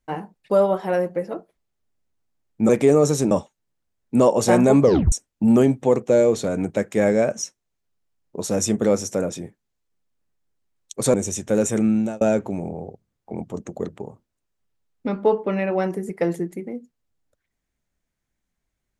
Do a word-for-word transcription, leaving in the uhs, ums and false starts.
Ah, ¿puedo bajar de peso? No, de que ya no vas a hacer, no. No, o sea, Tampoco. numbers, no importa, o sea, neta que hagas, o sea, siempre vas a estar así. O sea, necesitar hacer nada como, como por tu cuerpo. ¿Me puedo poner guantes y calcetines?